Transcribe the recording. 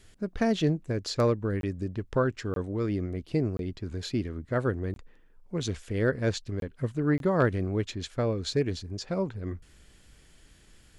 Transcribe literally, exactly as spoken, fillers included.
The pageant that celebrated the departure of William McKinley to the seat of government was a fair estimate of the regard in which his fellow citizens held him.